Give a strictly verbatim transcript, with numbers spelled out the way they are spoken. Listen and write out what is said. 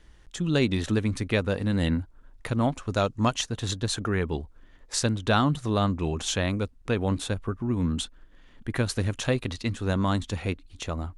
Two ladies living together in an inn cannot, without much that is disagreeable, send down to the landlord saying that they want separate rooms, because they have taken it into their minds to hate each other.